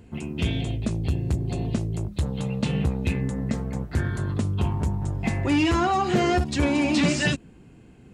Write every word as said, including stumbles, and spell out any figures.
We all have dreams.